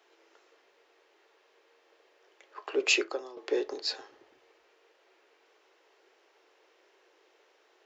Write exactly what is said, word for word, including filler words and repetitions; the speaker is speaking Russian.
включи канал пятница